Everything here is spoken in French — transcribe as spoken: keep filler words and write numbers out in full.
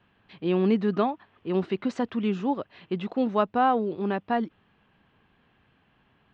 et on est dedans et on fait que ça tous les jours et du coup on voit pas ou on n'a pas